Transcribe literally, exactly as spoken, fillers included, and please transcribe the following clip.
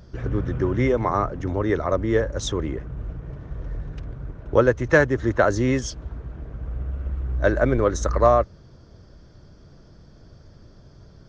الحدود الدولية مع الجمهورية العربية السورية، والتي تهدف لتعزيز الأمن والاستقرار